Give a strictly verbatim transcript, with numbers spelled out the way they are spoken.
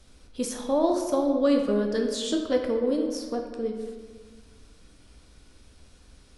His whole soul wavered and shook like a wind-swept leaf.